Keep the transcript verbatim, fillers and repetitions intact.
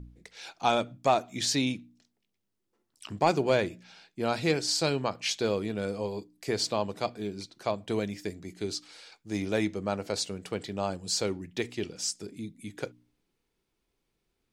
Uh, but you see, and by the way, you know, I hear so much still, you know, oh, Keir Starmer can't, can't do anything because the Labour manifesto in twenty-nine was so ridiculous that you, you could...